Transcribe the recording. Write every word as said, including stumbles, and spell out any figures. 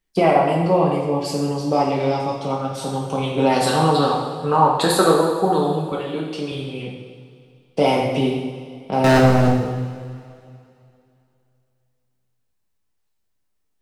Chi era? Mengoni forse, se non sbaglio, che aveva fatto la canzone un po' in inglese, non lo so. No, c'è stato qualcuno comunque negli ultimi tempi. Eh,